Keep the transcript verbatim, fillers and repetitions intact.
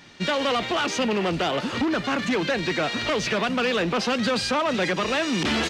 Del de la plaça Monumental, una party autèntica. Els que van venir l'any passat ja saben de què parlem.